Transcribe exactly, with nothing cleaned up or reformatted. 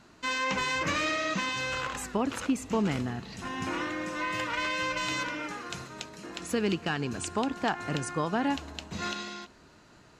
Sportski spomenar. Sa velikanima sporta razgovara